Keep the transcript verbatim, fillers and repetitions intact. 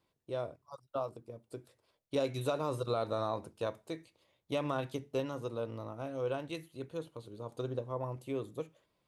Ya hazır aldık yaptık. Ya güzel hazırlardan aldık yaptık. Ya marketlerin hazırlarından. Yani öğrenciyiz, yapıyoruz paso biz. Haftada bir defa mantı yiyoruzdur.